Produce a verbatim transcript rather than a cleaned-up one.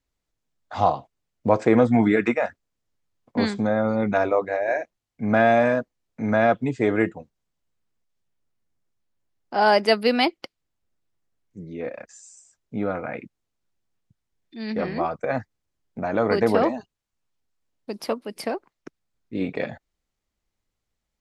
हाँ, बहुत famous movie है, ठीक है। हम्म। उसमें डायलॉग है, मैं मैं अपनी फेवरेट हूँ। अ, जब we met. Yes, you are right. क्या हम्म। बात है, डायलॉग रटे पूछो, पड़े हैं। पूछो, पूछो। ठीक है।